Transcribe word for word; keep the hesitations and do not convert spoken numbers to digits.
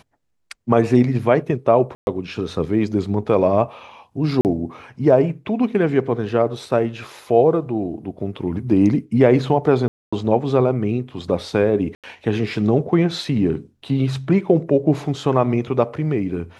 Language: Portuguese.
Mas ele vai tentar, o protagonista dessa vez, desmantelar o jogo. E aí tudo que ele havia planejado sai de fora do, do controle dele, e aí são apresentados novos elementos da série que a gente não conhecia, que explicam um pouco o funcionamento da primeira.